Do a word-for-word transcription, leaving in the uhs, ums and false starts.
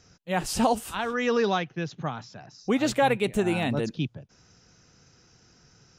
Yeah, self. I really like this process. We just got to get to the uh, end. Let's and keep it.